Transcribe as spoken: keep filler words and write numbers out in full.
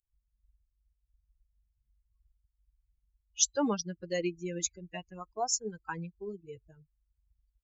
Что можно подарить девочкам пятого класса на каникулы лета?